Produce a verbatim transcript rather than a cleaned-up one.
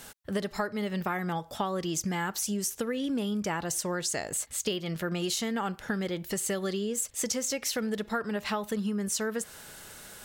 The Department of Environmental Quality's maps use three main data sources: state information on permitted facilities, statistics from the Department of Health and Human Services,